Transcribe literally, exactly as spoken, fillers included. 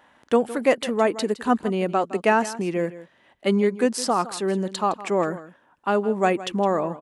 Don't forget to write to the company about the gas meter, and your good socks are in the top drawer. I will write tomorrow.